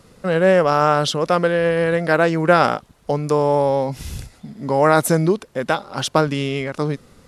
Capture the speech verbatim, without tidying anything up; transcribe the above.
Ere, ba, Sorotamelen garaiura ondo gogoratzen dut, eta aspaldi gertatu